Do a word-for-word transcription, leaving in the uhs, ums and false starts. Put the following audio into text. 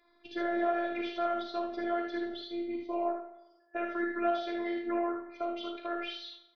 Today I understand something I didn't see before. Every blessing we ignore becomes a curse.